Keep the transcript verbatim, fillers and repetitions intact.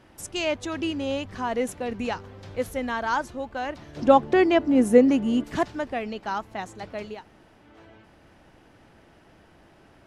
इसके H O D ने खारिज कर दिया। इससे नाराज होकर डॉक्टर ने अपनी जिंदगी खत्म करने का फैसला कर लिया।